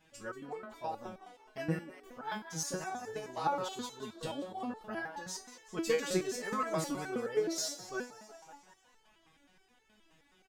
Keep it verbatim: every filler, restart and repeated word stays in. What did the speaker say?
whatever you want to call them, and then they practice it out. I think a lot of us just really don't want to practice. What's interesting is everyone wants to win the race, but